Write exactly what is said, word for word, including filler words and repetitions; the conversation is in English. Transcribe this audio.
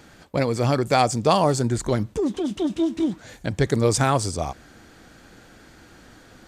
when it was one hundred thousand dollars and just going poof, poof, poof, poof, poof, and picking those houses up.